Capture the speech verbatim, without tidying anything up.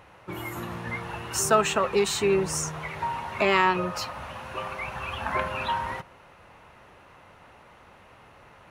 social issues and